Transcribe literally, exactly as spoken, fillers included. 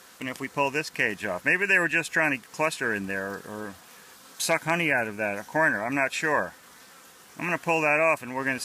And if we pull this cage off, maybe they were just trying to cluster in there or suck honey out of that a corner. I'm not sure. I'm going to pull that off and we're going to